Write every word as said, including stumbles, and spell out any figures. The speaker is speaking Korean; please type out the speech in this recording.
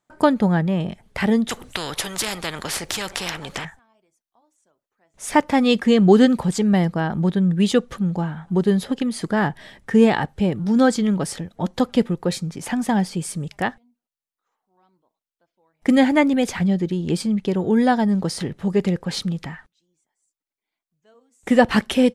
사건 동안에 다른 쪽도 존재한다는 것을 기억해야 합니다. 사탄이 그의 모든 거짓말과 모든 위조품과 모든 속임수가 그의 앞에 무너지는 것을 어떻게 볼 것인지 상상할 수 있습니까? 그는 하나님의 자녀들이 예수님께로 올라가는 것을 보게 될 것입니다. 그가 박해했던